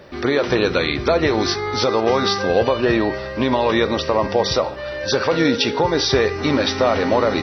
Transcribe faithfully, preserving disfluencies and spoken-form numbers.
Prijatelje da i dalje uz zadovoljstvo obavljaju nimalo jednostavan posao, zahvaljujući kome se ime Stare Moravice